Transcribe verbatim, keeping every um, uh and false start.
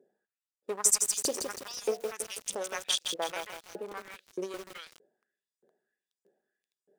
He was succeeded in the presidential election by Abdullah Leon.